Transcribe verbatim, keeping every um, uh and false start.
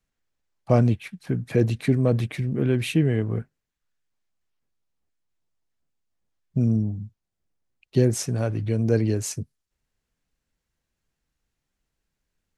Panik, pedikür, madikür öyle bir şey mi bu? Hmm. Gelsin hadi gönder gelsin.